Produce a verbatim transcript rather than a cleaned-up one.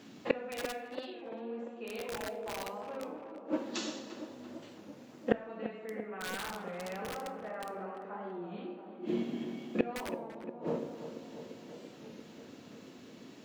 Eu venho aqui com um esquema ou fósforo para poder firmar ela, para ela não cair. Pronto.